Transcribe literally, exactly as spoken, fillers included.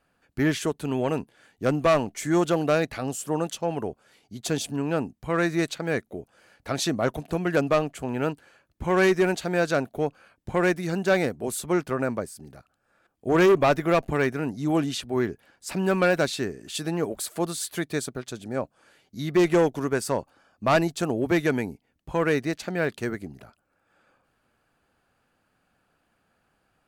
빌 쇼튼 의원은 연방 주요 정당의 당수로는 처음으로 이천십육 년 퍼레이드에 참여했고 당시 말콤 텀블 연방 총리는 퍼레이드에는 참여하지 않고 퍼레이드 현장의 모습을 드러낸 바 있습니다. 올해의 마디그라 퍼레이드는 이월 이십오일 삼 년 만에 다시 시드니 옥스포드 스트리트에서 펼쳐지며 이백여 그룹에서 만 이천오백여 명이 퍼레이드에 참여할 계획입니다.